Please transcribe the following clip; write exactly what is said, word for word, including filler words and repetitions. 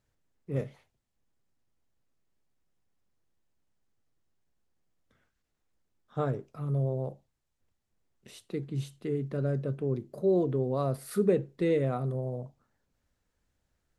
ええ、はい、あの指摘していただいた通り、コードはすべてあの